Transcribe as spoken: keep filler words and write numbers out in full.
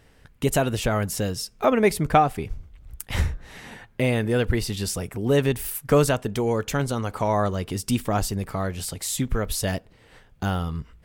gets out of the shower and says, I'm going to make some coffee. And the other priest is just like livid, goes out the door, turns on the car, like is defrosting the car, just like super upset. Um,